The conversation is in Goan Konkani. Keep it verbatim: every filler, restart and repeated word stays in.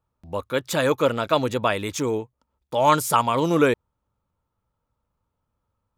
बकच्छायो करनाका म्हजे बायलेच्यो. तोंड सांबाळून उलय.